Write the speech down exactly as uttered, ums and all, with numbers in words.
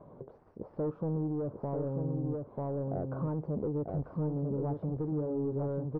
social media following, social media following uh, content that you're consuming, you're watching videos, or